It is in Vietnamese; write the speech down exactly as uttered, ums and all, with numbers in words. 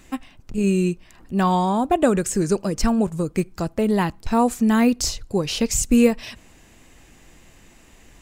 thì nó bắt đầu được sử dụng ở trong một vở kịch có tên là Twelfth Night của Shakespeare.